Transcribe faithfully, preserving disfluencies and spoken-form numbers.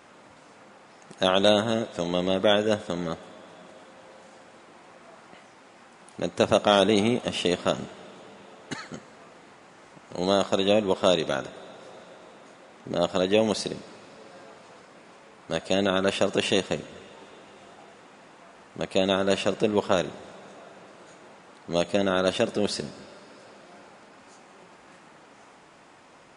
أعلاها ثم ما بعده ثم ما اتفق عليه الشيخان وما أخرجه البخاري بعده ما أخرجه مسلم ما كان على شرط الشيخين ما كان على شرط البخاري ما كان على شرط مسلم